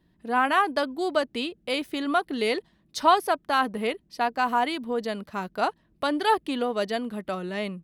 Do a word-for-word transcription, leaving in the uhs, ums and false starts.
राणा दग्गूबती एहि फिल्मक लेल छओ सप्ताह धरि शाकाहारी भोजन खा कऽ पन्द्रह किलो वजन घटौलनि।